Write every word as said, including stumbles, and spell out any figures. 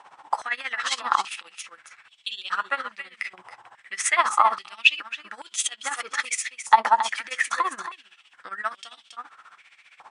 croyait leur chien en faute. Il les rappelle donc. Le cerf, hors de danger, broute sa bienfaitrice. Ingratitude extrême. On l'entend